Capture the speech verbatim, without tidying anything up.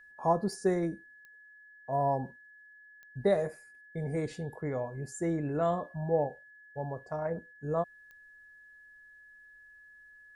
how to say um death in Haitian Creole. You say la mort. One more time. La